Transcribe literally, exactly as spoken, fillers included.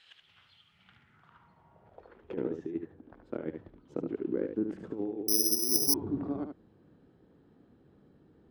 Can't really see. Sorry. Sounds really bright. It's cold.